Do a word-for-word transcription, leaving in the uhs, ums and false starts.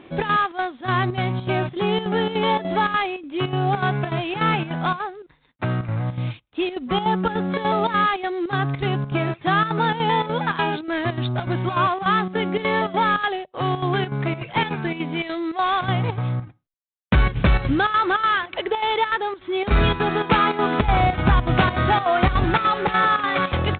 Право замять счастливые два идиота, я и он. Тебе посылаем открытки, самое важное, чтобы слова согревали улыбкой этой зимой. Мама, когда я рядом с ним, не забываю, где забываю, кто я, мама.